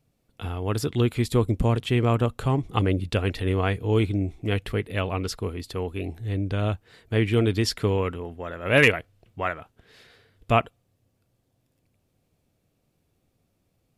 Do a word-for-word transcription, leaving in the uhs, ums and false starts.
Uh, what is it? Luke Who's Talking Pod at gmail dot com. I mean, you don't anyway. Or you can, you know, tweet L underscore Who's Talking and uh, maybe join the Discord or whatever. But anyway, whatever. But